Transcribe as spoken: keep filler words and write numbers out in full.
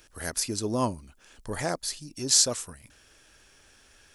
Perhaps he is alone. Perhaps he is suffering.